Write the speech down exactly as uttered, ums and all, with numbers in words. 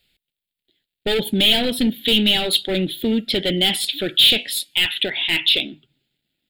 Both males and females bring food to the nest for chicks after hatching.